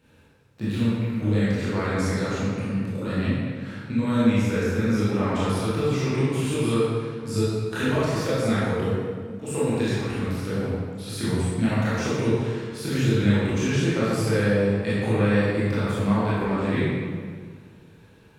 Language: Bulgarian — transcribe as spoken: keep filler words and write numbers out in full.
един от големите хлебари на сегашното ни поколение, но е неизвестен за голяма част от света, защото за, за хлебарски свят знае какво е. Особено тези, които имат изтребвано, със сигурност. Няма как, защото сте виждали неговото училище, казва се Еколе Интернационал де Бромадери.